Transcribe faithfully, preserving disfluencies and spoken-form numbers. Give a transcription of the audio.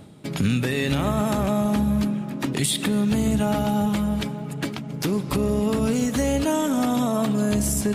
बिना इश्क मेरा तू कोई देना